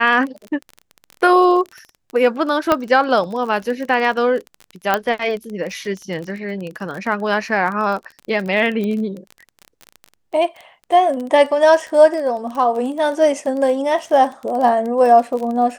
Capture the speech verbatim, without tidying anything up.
都也不能说比较冷漠吧，就是大家都比较在意自己的事情，就是你可能上公交车，然后也没人理你。哎，但你在公交车这种的话，我印象最深的应该是在荷兰。如果要说公交车